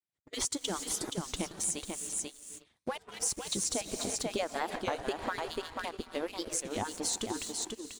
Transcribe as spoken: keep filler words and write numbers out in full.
Mister Johnson, Tennessee, Tennessee. When my speech is taken together, I think my thing can be very easily understood.